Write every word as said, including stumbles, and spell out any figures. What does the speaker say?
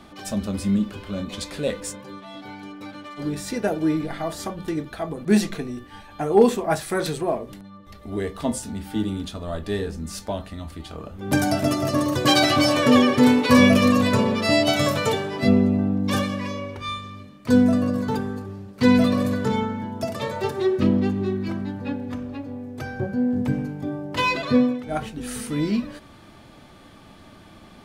Sometimes you meet people and it just clicks. We see that we have something in common musically and also as friends as well. We're constantly feeding each other ideas and sparking off each other. We're actually free.